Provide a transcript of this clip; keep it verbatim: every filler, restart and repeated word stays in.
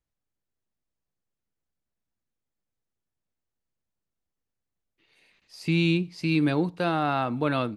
Sí, sí, me gusta, bueno,